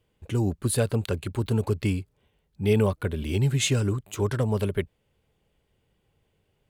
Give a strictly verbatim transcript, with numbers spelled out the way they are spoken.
ఇంట్లో ఉప్పు శాతం తగ్గిపోతున్న కొద్దీ నేను అక్కడ లేని విషయాలు చూడటం మొదలుపెట్టాను.